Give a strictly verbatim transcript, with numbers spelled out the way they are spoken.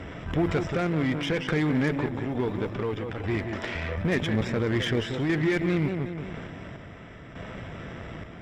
puta stanu i čekaju nekog drugog da prođe prvi. Nećemo sada više o sujevjernim